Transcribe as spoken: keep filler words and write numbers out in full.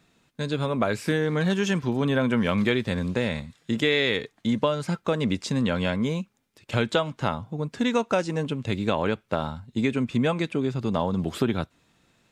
이제 방금 말씀을 해주신 부분이랑 좀 연결이 되는데 이게 이번 사건이 미치는 영향이 결정타 혹은 트리거까지는 좀 되기가 어렵다. 이게 좀 비명계 쪽에서도 나오는 목소리 같.